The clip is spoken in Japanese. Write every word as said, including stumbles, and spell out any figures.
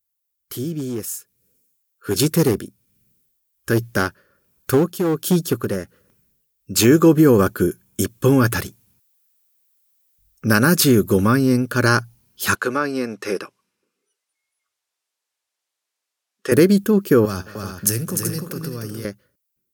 ティービーエス、フジテレビといった東京キー局でじゅうごびょう枠いっぽんあたりななじゅうごまんえんからひゃくまんえん程度。テレビ東京は全国ネットとはいえ